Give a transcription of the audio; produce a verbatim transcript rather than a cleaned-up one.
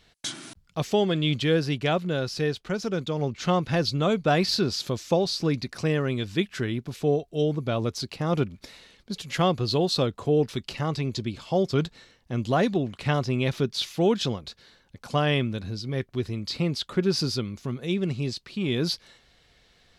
A former New Jersey governor says President Donald Trump has no basis for falsely declaring a victory before all the ballots are counted. Mister Trump has also called for counting to be halted and labelled counting efforts fraudulent, a claim that has met with intense criticism from even his peers.